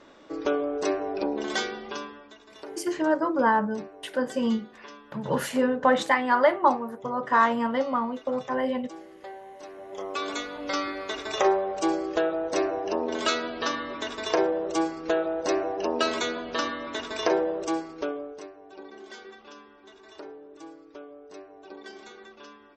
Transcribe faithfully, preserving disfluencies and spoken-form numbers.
Se o filme é dublado, tipo assim, o filme pode estar em alemão, eu vou colocar em alemão e colocar a legenda.